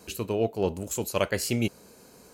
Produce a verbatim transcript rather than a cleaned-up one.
что-то около двухсот сорока семи